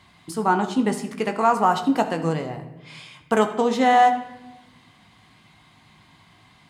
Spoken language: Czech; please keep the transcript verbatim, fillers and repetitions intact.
Jsou vánoční besídky taková zvláštní kategorie, protože